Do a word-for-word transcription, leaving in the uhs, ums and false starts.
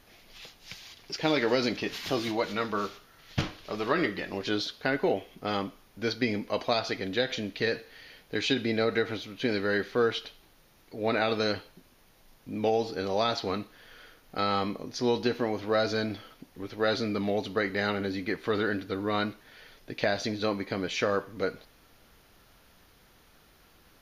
it's kind of like a resin kit. It tells you what number of the run you're getting, which is kind of cool. Um, this being a plastic injection kit, there should be no difference between the very first one out of the molds and the last one. Um, it's a little different with resin. With resin, the molds break down, and as you get further into the run, the castings don't become as sharp. But